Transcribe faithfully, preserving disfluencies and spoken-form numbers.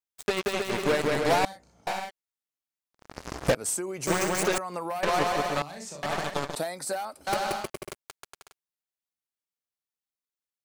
Have a sewage range there on the right. Nice. Tanks out.